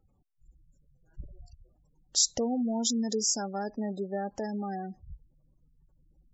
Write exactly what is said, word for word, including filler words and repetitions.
Что можно нарисовать на девятое мая?